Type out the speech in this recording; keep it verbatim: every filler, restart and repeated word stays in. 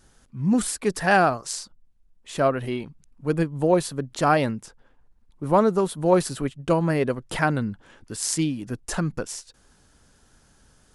"Musketeers!" shouted he, with the voice of a giant, with one of those voices which dominate over cannon, the sea, the tempest.